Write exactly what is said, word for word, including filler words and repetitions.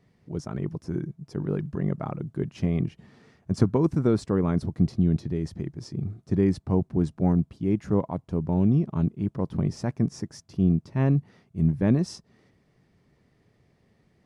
was unable to, to really bring about a good change. And so both of those storylines will continue in today's papacy. Today's pope was born Pietro Ottoboni on April twenty-second, sixteen ten in Venice.